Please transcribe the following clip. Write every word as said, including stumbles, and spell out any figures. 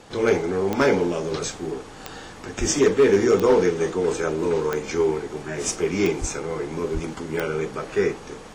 Non, è, non ho mai mollato la scuola, perché sì, è vero, io do delle cose a loro, ai giovani, come esperienza, no? Il modo di impugnare le bacchette.